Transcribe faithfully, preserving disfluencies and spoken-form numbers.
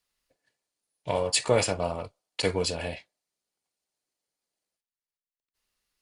어, 치과 의사가 되고자 해.